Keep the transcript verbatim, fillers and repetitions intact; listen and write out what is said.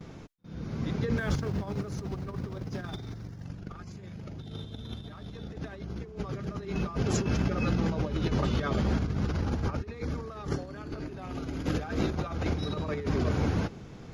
Indian national Congress മുന്നോട്ട് വെച്ച ആശയം രാജ്യത്തിന്റെ ഐക്യവും അഖണ്ഡതയും കാത്തുസൂക്ഷിക്കണമെന്നുള്ള വലിയ പ്രഖ്യാപനം, അതിലേക്കുള്ള പോരാട്ടത്തിലാണ് രാജീവ് ഗാന്ധിക്ക് വിട പറയേണ്ടി വന്നത്.